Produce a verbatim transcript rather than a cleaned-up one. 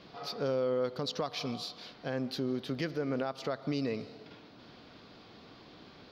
uh, constructions and to, to give them an abstract meaning.